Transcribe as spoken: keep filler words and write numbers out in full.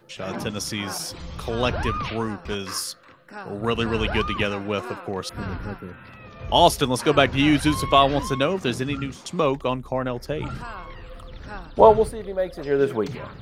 Uh, Tennessee's collective group is really, really good together with, of course. Austin, let's go back to you. Zeusify wants to know if there's any new smoke on Carnell Tate. Well, we'll see if he makes it here this weekend.